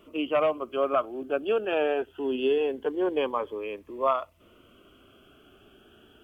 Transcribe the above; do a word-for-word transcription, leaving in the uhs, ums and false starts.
ဒီချာတော့မပြောတတ်ဘူးတမျိုးနယ်ဆိုရင်တမျိုးနယ်မှာဆိုရင်သူက